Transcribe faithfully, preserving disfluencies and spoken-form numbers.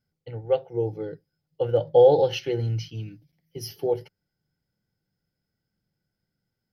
and ruck rover of the All-Australian team, his fourth